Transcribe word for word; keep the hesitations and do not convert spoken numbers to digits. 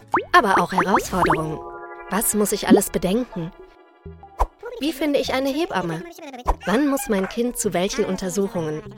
aber auch Herausforderungen. Was muss ich alles bedenken? Wie finde ich eine Hebamme? Wann muss mein Kind zu welchen Untersuchungen?